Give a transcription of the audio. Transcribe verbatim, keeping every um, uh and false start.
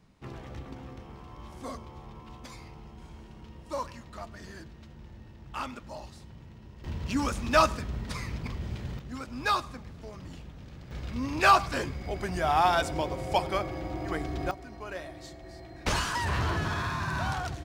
Fuck. Fuck you, Copperhead. I'm the boss. You was nothing. You was nothing before me. Nothing! Open your eyes, motherfucker. You ain't nothing but ass.